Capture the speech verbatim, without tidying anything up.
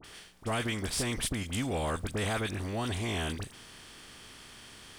driving the same speed you are, but they have it in one hand